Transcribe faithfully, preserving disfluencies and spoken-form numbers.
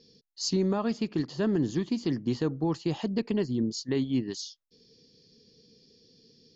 Sima i tikkelt tamenzut i teldi tawwurt i ḥedd akken ad yemmeslay yid-s.